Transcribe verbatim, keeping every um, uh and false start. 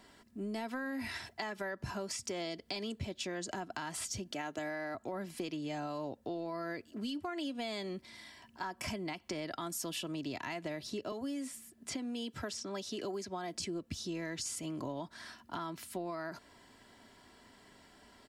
never ever posted any pictures of us together or video, or we weren't even uh, connected on social media either. He always, to me personally, he always wanted to appear single um, for